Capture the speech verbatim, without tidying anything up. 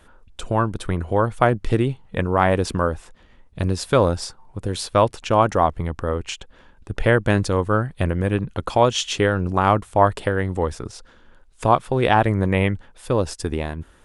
torn between horrified pity and riotous mirth, and as Phyllis, with her svelte jaw-dropping, approached, the pair bent over and emitted a college cheer in loud, far-carrying voices, thoughtfully adding the name Phyllis to the end.